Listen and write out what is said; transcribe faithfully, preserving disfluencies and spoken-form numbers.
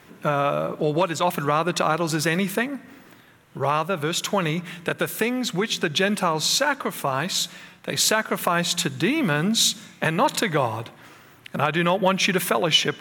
uh, or what is offered rather to idols is anything? Rather, verse twenty, that the things which the Gentiles sacrifice, they sacrifice to demons and not to God. And I do not want you to fellowship